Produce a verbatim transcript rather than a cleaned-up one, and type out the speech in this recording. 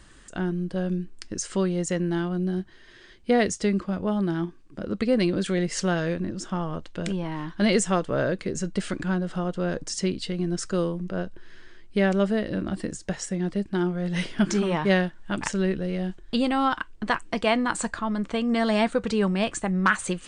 and um, it's four years in now, and uh, yeah, it's doing quite well now. But at the beginning it was really slow and it was hard, but yeah, and it is hard work. It's a different kind of hard work to teaching in a school, but yeah, I love it, and I think it's the best thing I did now, really. Do you? Yeah, absolutely, yeah. You know, that again, that's a common thing. Nearly everybody who makes their massive